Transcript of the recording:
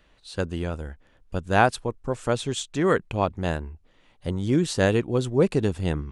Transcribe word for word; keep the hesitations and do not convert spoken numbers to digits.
said the other. "But that's what Professor Stewart taught men, and you said it was wicked of him."